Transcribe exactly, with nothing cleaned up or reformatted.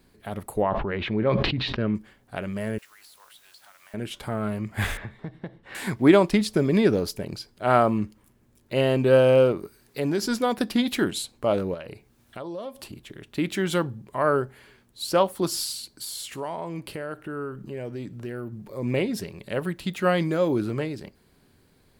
out of cooperation. We don't teach them how to manage resources, how to manage time. We don't teach them any of those things. Um, and uh, and this is not the teachers, by the way. I love teachers. Teachers are are selfless, strong character. You know, they, they're amazing. Every teacher I know is amazing.